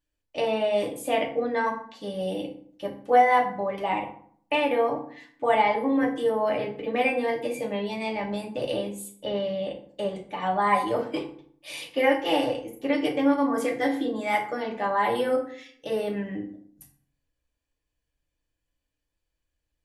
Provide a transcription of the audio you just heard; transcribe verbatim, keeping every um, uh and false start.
eh, ser uno que, que pueda volar, pero por algún motivo el primer animal que se me viene a la mente es eh, el caballo. Creo que, creo que tengo como cierta afinidad con el caballo. em,